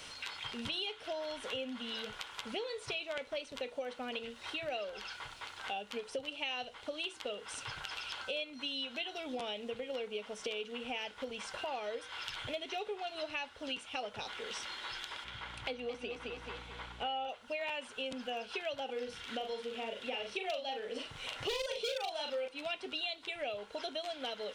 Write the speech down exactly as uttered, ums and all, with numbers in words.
vehicles in the villain stage are replaced with their corresponding hero uh, group. So we have police boats. In the Riddler one, the Riddler vehicle stage, we had police cars, and in the Joker one, we will have police helicopters, as you will see. Uh, whereas in the hero levers levels, we had, yeah, hero levers. Pull the hero lever if you want to be in hero. Pull the villain level